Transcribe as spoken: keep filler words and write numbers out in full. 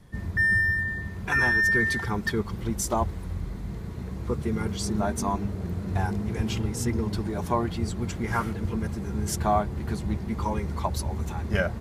And then it's going to come to a complete stop, put the emergency lights on, and eventually signal to the authorities, which we haven't implemented in this car because we'd be calling the cops all the time. Yeah.